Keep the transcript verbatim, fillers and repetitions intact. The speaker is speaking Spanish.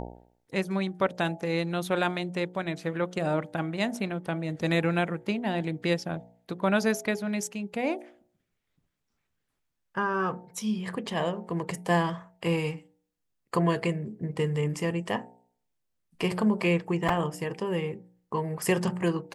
Es muy importante no solamente ponerse bloqueador también, sino también tener una rutina de limpieza. ¿Tú conoces qué es un skincare? Ah, sí, he escuchado como que está eh, como que en, en tendencia ahorita, que es como que el cuidado, ¿cierto? De con ciertos productos.